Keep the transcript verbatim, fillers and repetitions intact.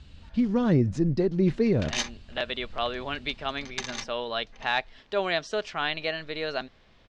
He rides in deadly fear. And that video probably wouldn't be coming because I'm so like packed. Don't worry, I'm still trying to get in videos. I'm